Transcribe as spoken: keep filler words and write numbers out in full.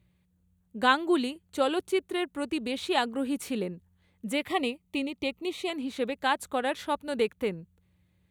গাঙ্গুলি চলচ্চিত্রের প্রতি বেশি আগ্রহী ছিলেন, যেখানে তিনি টেকনিশিয়ান হিসেবে কাজ করার স্বপ্ন দেখতেন।